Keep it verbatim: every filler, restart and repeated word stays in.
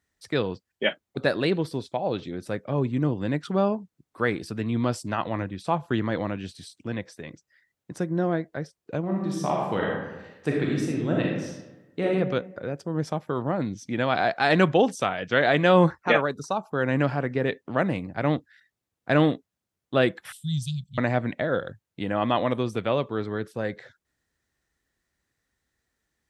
skills. Yeah. But that label still follows you. It's like, oh, you know Linux well? Great. So then you must not want to do software. You might want to just do Linux things. It's like, no, I, I, I want to do software. It's like, but you say Linux. Yeah, yeah, but that's where my software runs. You know, I I know both sides, right? I know how yeah. to write the software and I know how to get it running. I don't, I don't like freeze up when I have an error. You know, I'm not one of those developers where it's like,